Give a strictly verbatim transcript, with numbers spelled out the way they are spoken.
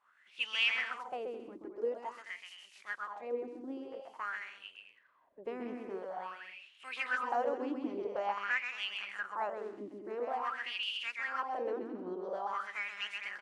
He laid on his face with the blue destiny, slept dreamlessly and fine, very slowly, for he was out awakened by a crackling in the throat and scrambling on feet, struggling up the mountain below his very distant